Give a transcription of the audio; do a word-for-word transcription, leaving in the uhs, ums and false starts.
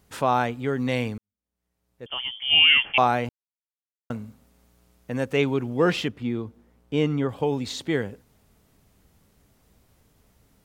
your name, by and that they would worship you in your Holy Spirit.